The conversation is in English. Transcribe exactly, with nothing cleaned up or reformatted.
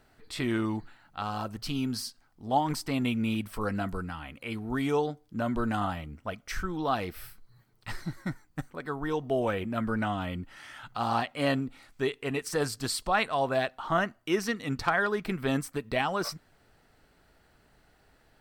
to uh, the team's long-standing need for a number nine, a real number nine, like true life, like a real boy number nine. Uh, and the and it says, despite all that, Hunt isn't entirely convinced that Dallas